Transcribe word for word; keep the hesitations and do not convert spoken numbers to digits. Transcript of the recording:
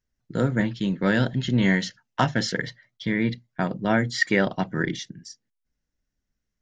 Low-ranking Royal Engineers officers carried out large-scale operations.